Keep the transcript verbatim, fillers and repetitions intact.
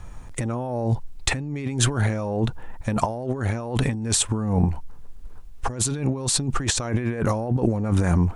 In all, ten meetings were held, and all were held in this room. President Wilson presided at all but one of them.